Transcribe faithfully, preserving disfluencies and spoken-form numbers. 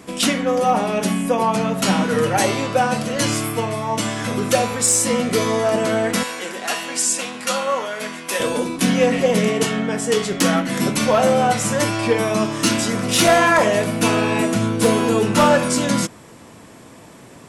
Given a lot of thought of how to write you back this fall. With every single letter, in every single word, there will be a hidden message about a boy loves a girl. Do you care if I don't know what to say?